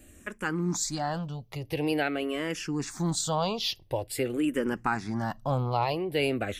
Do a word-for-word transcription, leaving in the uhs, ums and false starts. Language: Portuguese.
Anunciando que termina amanhã as suas funções, pode ser lida na página online da Embaixada.